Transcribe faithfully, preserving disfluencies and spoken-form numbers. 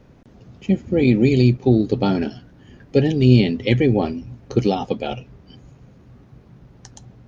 Jeffrey really pulled the boner, but in the end everyone could laugh about it.